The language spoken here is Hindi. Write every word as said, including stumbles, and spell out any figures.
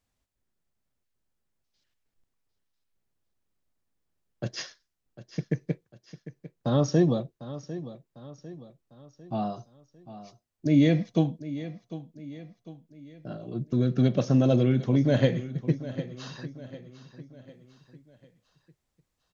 अच्छा। अच्छा। अच्छा। हाँ सही बात। हाँ सही बात। हाँ सही बात। हाँ सही बात। हाँ हाँ सही बात। हाँ। नहीं ये तो नहीं ये तो नहीं ये तो नहीं ये हाँ, तो वो नहीं तुम्हें ये तुम्हें तो पसंद आना जरूरी तुम्हें थोड़ी ना पसंद है। आना जरूरी थोड़ी ना है। तुम्हें जरूरी थोड़ी ना है।